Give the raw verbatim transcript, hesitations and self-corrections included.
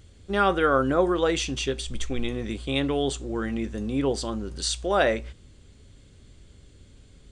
Now, there are no relationships between any of the handles or any of the needles on the display.